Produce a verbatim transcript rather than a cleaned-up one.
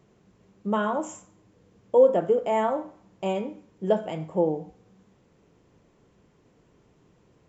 Miles O W L and Love and Co